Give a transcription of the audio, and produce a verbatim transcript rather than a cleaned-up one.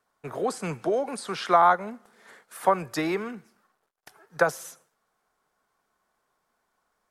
einen großen Bogen zu schlagen von dem, dass